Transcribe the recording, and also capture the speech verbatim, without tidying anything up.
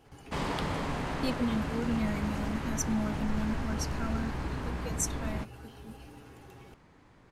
Even an ordinary man has more than one horsepower, but gets tired quickly.